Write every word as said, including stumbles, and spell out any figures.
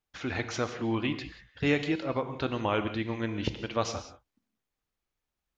Teuftelhexafluorid reagiert aber unter Normalbedingungen nicht mit Wasser.